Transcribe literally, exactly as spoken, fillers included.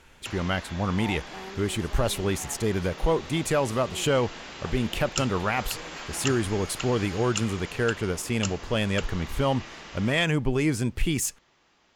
H B O Max and Warner Media, who issued a press release that stated that, quote, details about the show are being kept under wraps. The series will explore the origins of the character that Cena will play in the upcoming film, a man who believes in peace